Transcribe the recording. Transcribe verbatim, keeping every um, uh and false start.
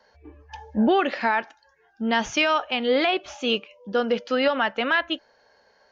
Burckhardt nació en Leipzig, donde estudió matemáticas